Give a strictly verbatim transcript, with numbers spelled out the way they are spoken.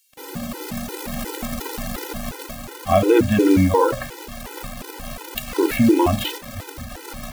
I lived in New York for a few months.